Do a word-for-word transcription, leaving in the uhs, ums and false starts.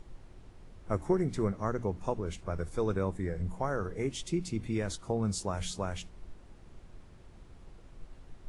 According to an article published by the Philadelphia Inquirer, H T T P S colon slash slash